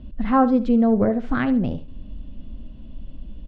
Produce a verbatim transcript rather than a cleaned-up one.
But how did you know where to find me?